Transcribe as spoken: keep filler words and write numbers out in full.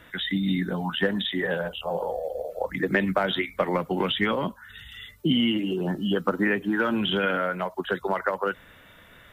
que sigui d'urgències o, o, evidentment, bàsic per la població, i, i a partir d'aquí, doncs, en el Consell Comarcal, per